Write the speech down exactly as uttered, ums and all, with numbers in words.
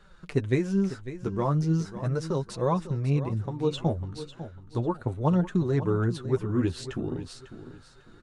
Kid vases, the bronzes, and the silks are often made in humblest homes, the work of one or two laborers with rudest tools.